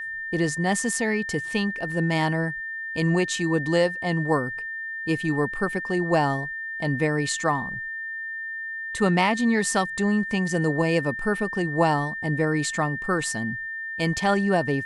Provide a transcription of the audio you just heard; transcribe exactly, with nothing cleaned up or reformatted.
it is necessary to think of the manner in which you would live and work if you were perfectly well and very strong. To imagine yourself doing things in the way of a perfectly well and very strong person until you have a